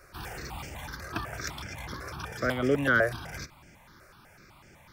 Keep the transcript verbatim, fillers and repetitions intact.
ไปกันรุ่นใหญ่